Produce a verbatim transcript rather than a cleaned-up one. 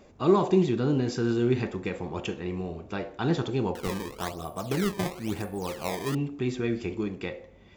a lot of things you doesn't necessarily have to get from Orchard anymore, like unless you're talking about branded stuff lah, but branded stuff we have our our own place where we can go and get.